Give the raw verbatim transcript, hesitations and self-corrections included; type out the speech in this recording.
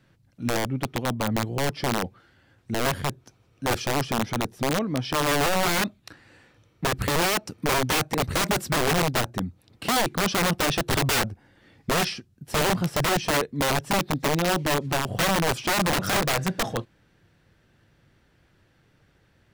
ליהדות התורה באמירות שלו ללכת לאפשרות של ממשלת שמאל, מאשר היה מבחינת מנדטים, מבחינת מצביעים מנדטים. כי, כמו שאמרת, יש את חב"ד. יש צעירים חסידים שמערצים את נתניהו ברוחו ובנפשם, חב"ד זה פחות.